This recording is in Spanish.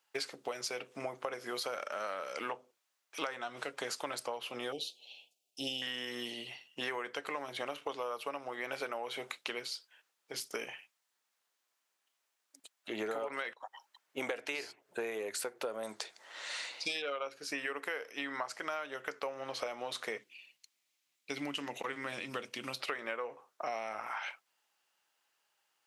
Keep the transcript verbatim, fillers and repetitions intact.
es que pueden ser muy parecidos a, a lo, la dinámica que es con Estados Unidos. Y, y ahorita que lo mencionas, pues la verdad suena muy bien ese negocio que quieres este que quiero invertir. Sí, exactamente. Sí, la verdad es que sí. Yo creo que, y más que nada, yo creo que todo el mundo sabemos que es mucho mejor invertir nuestro dinero a,